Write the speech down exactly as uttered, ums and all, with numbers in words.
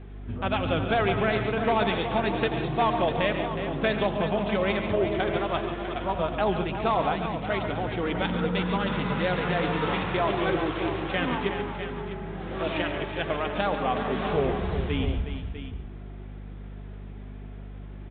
And that was a very brave bit of driving as Colin Simpson sparkled him. Fends off the Venturi and Paul Cope, another rather elderly car there. You can trace the Venturi back to the mid nineties in the early days of the B P R Global Championship. First championship Stefan Rattel rather than for the